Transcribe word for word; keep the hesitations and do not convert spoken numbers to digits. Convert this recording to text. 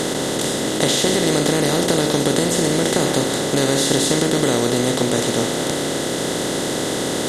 e scegliere di mantenere alta la competenza nel mercato. Devo essere sempre più bravo dei miei competitor.